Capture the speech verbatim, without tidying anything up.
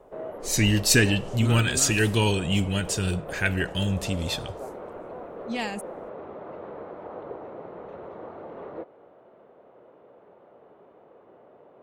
So you said you, you want to, so your goal, you want to have your own T V show. Yes.